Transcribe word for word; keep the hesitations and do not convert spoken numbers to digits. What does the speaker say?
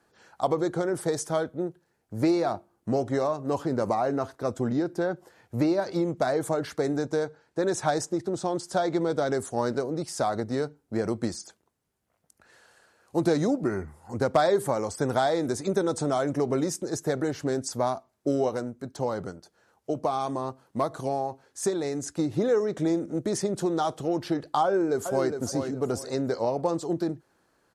Aber wir können festhalten, wer Mogyor noch in der Wahlnacht gratulierte, wer ihm Beifall spendete, denn es heißt nicht umsonst, zeige mir deine Freunde und ich sage dir, wer du bist. Und der Jubel und der Beifall aus den Reihen des internationalen Globalisten-Establishments war ohrenbetäubend. Obama, Macron, Zelensky, Hillary Clinton bis hin zu Nat Rothschild, alle freuten alle sich über das Ende Orbáns und den